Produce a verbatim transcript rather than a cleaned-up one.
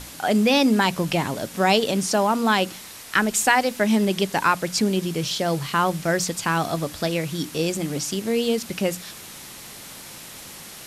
and then Michael Gallup, right? And so I'm like, I'm excited for him to get the opportunity to show how versatile of a player he is and receiver he is, because